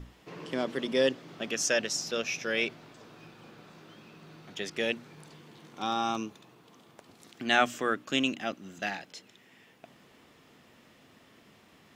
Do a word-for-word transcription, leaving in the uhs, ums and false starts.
Came out pretty good. Like I said, it's still straight, which is good. Um, now for cleaning out that.